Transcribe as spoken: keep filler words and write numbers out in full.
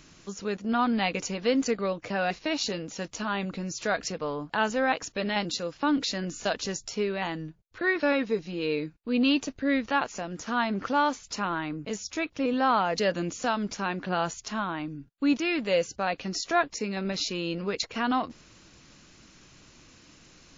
with non-negative integral coefficients are time-constructible, as are exponential functions such as two n. Proof overview. We need to prove that some time class time is strictly larger than some time class time. We do this by constructing a machine which cannot